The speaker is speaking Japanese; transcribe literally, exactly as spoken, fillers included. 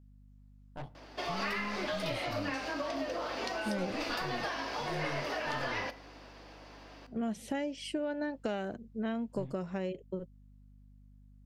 まあ最初はなんか何個か入ろう